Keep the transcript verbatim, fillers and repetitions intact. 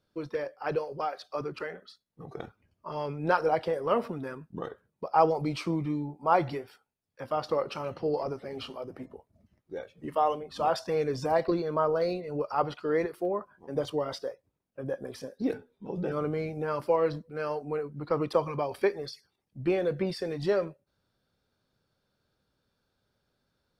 was that I don't watch other trainers. Okay. Um, not that I can't learn from them, right? But I won't be true to my gift if I start trying to pull other things from other people. Gotcha. You follow me? So I stand exactly in my lane and what I was created for, and that's where I stay. If that makes sense. Yeah. You know what I mean? Now, as far as now, when it, because we're talking about fitness, being a beast in the gym,